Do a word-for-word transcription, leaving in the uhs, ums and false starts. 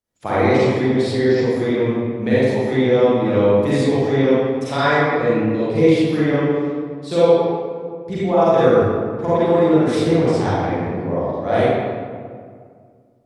financial freedom, spiritual freedom, mental freedom, you know, physical freedom, time and location freedom. So people out there probably don't even understand what's happening in the world, right?